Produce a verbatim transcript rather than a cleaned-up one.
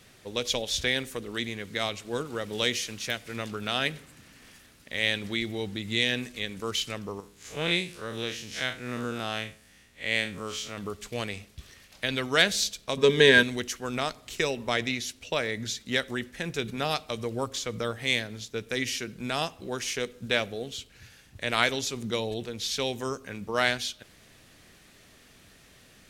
Well, let's all stand for the reading of God's Word, Revelation chapter number nine. And we will begin in verse number twenty, Revelation chapter number nine, and verse number twenty. And the rest of the men which were not killed by these plagues, yet repented not of the works of their hands, that they should not worship devils and idols of gold and silver and brass